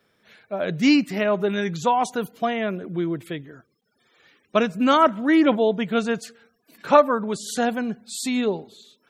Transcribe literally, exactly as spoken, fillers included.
uh, detailed and an exhaustive plan, we would figure. But it's not readable because it's covered with seven seals.